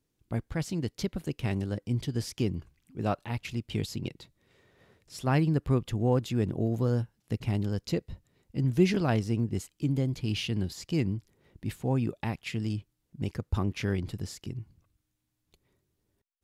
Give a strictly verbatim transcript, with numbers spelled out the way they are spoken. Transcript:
by pressing the tip of the cannula into the skin without actually piercing it. Sliding the probe towards you and over the cannula tip, and visualizing this indentation of skin before you actually make a puncture into the skin.